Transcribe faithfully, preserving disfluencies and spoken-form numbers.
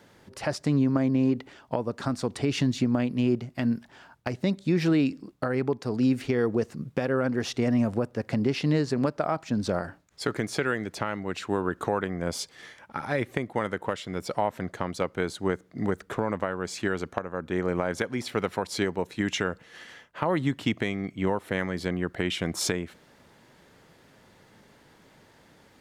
testing you might need, all the consultations you might need, and I think usually are able to leave here with better understanding of what the condition is and what the options are. So considering the time which we're recording this, I think one of the questions that often comes up is with, with coronavirus here as a part of our daily lives, at least for the foreseeable future, how are you keeping your families and your patients safe?